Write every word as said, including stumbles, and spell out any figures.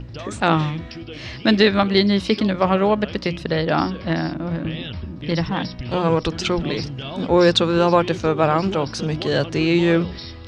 Ja. Men du, man blir nyfiken nu. Vad har Robert betytt för dig då? Eh, I det här? Ja, det har varit otroligt. Och jag tror vi har varit det för varandra också mycket i att det är ju